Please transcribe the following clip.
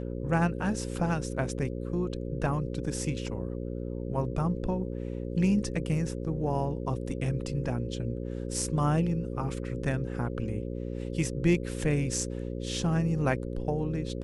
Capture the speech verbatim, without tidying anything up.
ran as fast as they could down to the seashore, while Bumpo leaned against the wall of the empty dungeon, smiling after them happily, his big face shining like polished